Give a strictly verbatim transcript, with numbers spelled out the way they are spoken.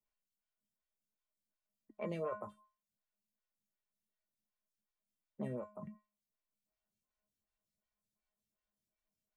En Europa. Europa.